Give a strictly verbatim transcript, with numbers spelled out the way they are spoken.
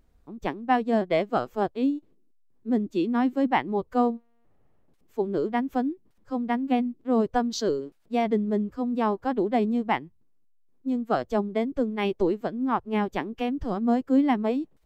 Ông chẳng bao giờ để vợ phật ý. Mình chỉ nói với bạn một câu. Phụ nữ đánh phấn, không đánh ghen, rồi tâm sự, gia đình mình không giàu có đủ đầy như bạn. Nhưng vợ chồng đến từng này tuổi vẫn ngọt ngào chẳng kém thuở mới cưới là mấy.